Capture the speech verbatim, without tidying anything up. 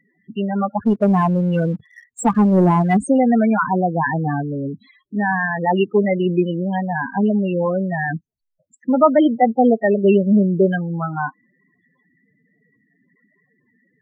Hindi na mapakita namin yun sa kanila na sila naman yung alagaan namin. Na lagi ko nadidinig nga na, alam mo yun, na mababaligtad pala talaga yung mundo ng mga